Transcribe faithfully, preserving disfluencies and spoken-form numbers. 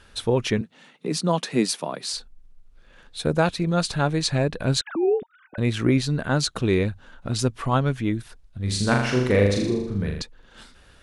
misfortune is not his vice, so that he must have his head as cool and his reason as clear as the prime of youth and his natural gaiety will permit.